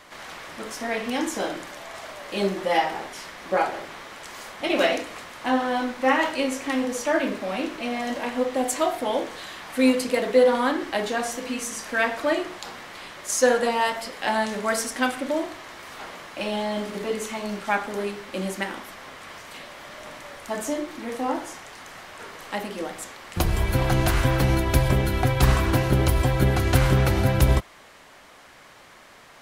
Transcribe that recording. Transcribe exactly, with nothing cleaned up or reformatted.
looks very handsome in that brother. Anyway, um, that is kind of the starting point, and I hope that's helpful for you to get a bit on, adjust the pieces correctly so that uh, your horse is comfortable and the bit is hanging properly in his mouth. Hudson, your thoughts? I think he likes it.